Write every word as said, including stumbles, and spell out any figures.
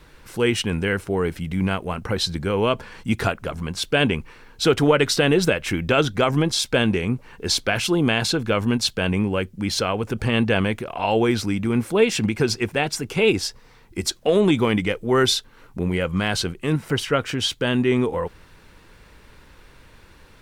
inflation, and therefore, if you do not want prices to go up, you cut government spending. So to what extent is that true? Does government spending, especially massive government spending like we saw with the pandemic, always lead to inflation? Because if that's the case, it's only going to get worse when we have massive infrastructure spending or